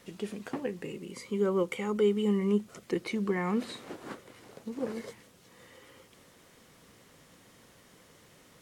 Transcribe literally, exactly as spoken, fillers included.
They're different colored babies. You got a little cow baby underneath the two browns. Ooh.